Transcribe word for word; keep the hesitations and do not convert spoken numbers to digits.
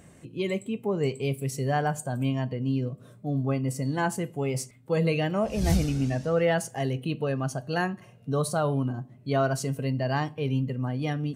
Y el equipo de F C Dallas también ha tenido un buen desenlace, pues, pues le ganó en las eliminatorias al equipo de Mazatlán dos a uno, y ahora se enfrentarán el Inter Miami